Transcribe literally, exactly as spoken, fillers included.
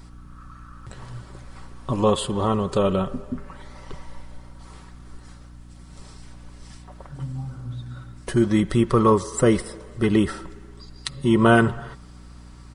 അല്ലാഹു സുബ്ഹാനഹു വ തആല to the people of faith, belief, Iman,